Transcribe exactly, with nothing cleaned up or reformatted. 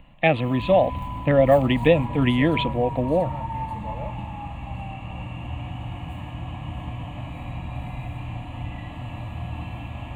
As a result, there had already been thirty years of local war.